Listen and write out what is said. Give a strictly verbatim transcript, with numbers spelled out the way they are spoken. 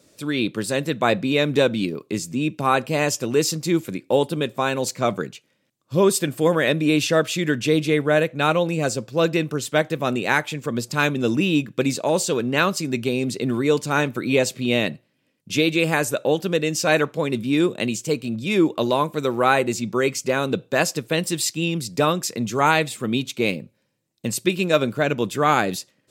three, presented by B M W, is the podcast to listen to for the ultimate finals coverage. Host and former N B A sharpshooter J J Redick not only has a plugged-in perspective on the action from his time in the league, but he's also announcing the games in real time for E S P N. J J has the ultimate insider point of view, and he's taking you along for the ride as he breaks down the best defensive schemes, dunks, and drives from each game. And speaking of incredible drives,